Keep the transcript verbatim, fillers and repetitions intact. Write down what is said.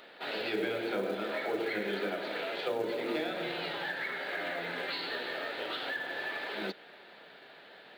in the event of an unfortunate disaster. So if you can,